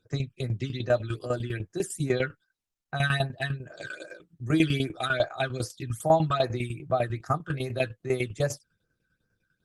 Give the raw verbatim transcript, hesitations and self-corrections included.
I think, in D D W earlier this year. And and uh, really, I, I was informed by the by the company that they just